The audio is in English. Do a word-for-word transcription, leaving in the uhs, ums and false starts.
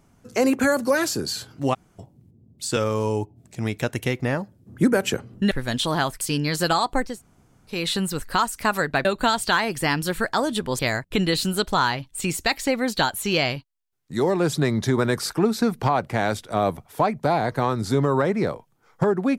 Any pair of glasses. Wow. So, can we cut the cake now? You betcha. No. Provincial Health seniors at all participations with costs covered by no-cost eye exams or for eligible care. Conditions apply. See specsavers dot c a. You're listening to an exclusive podcast of Fight Back on Zoomer Radio. Heard week.